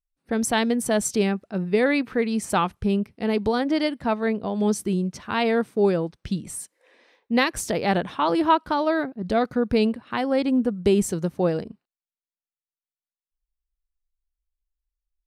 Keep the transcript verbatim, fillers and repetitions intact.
From Simon Says Stamp, a very pretty soft pink, and I blended it covering almost the entire foiled piece. Next, I added Hollyhock color, a darker pink, highlighting the base of the foiling.